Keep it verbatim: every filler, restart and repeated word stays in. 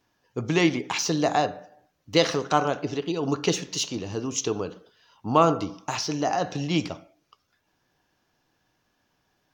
بلايلي احسن لاعب داخل القاره الافريقيه وما كاش في التشكيله، هذو شتو مالك. ماندي احسن لاعب في الليغا.